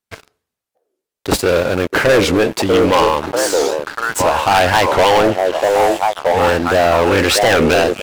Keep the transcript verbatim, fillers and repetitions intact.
Just a, an encouragement to you moms. It's a high, high calling, and uh, we understand that